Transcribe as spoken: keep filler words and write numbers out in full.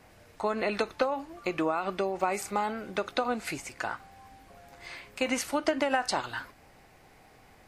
con el doctor Eduardo Weissman, doctor en física. Que disfruten de la charla.